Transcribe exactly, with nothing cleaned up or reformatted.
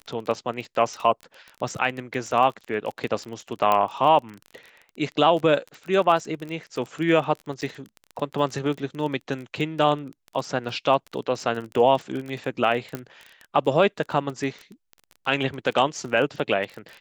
und dass man nicht das hat, was einem gesagt wird, okay, das musst du da haben. Ich glaube, früher war es eben nicht so. Früher hat man sich, konnte man sich wirklich nur mit den Kindern aus seiner Stadt oder aus seinem Dorf irgendwie vergleichen. Aber heute kann man sich eigentlich mit der ganzen Welt vergleichen.